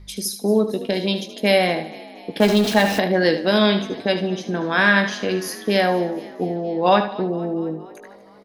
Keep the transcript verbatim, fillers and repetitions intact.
Te escuta, o que a gente quer, o que a gente acha relevante, o que a gente não acha, isso que é o o ó o